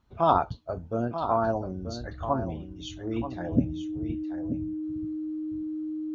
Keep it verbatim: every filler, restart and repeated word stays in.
Part of Burnt Island's economy is retailing.